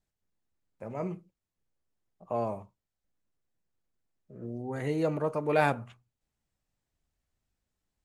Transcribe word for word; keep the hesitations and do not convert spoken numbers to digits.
تمام. اه. وهي مرات ابو لهب.